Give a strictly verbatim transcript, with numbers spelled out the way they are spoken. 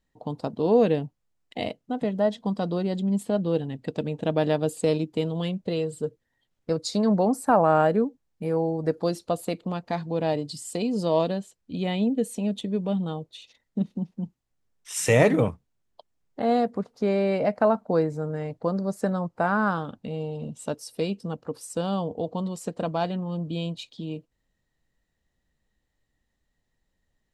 contadora, é, na verdade, contadora e administradora, né? Porque eu também trabalhava C L T numa empresa. Eu tinha um bom salário, eu depois passei por uma carga horária de seis horas e ainda assim eu tive o burnout. Sério? É, porque é aquela coisa, né? Quando você não está satisfeito na profissão, ou quando você trabalha num ambiente que